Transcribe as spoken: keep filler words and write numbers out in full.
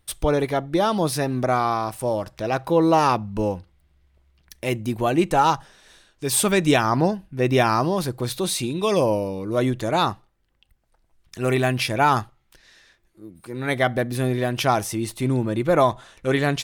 spoiler che abbiamo sembra forte, la collab è di qualità. Adesso vediamo, vediamo se questo singolo lo aiuterà, lo rilancerà. Non è che abbia bisogno di rilanciarsi visto i numeri, però lo rilancerà